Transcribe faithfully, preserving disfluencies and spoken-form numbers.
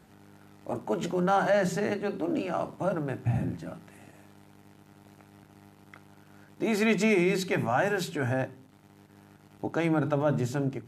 और कुछ गुनाह ऐसे जो दुनिया भर में फैल जाते हैं। तीसरी चीज कि वायरस जो है वो कई मरतबा जिस्म के